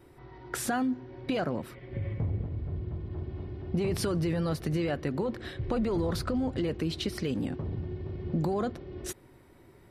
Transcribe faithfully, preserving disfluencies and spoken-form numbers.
Ксан Перлов. девятьсот девяносто девятый год по белорскому летоисчислению. Город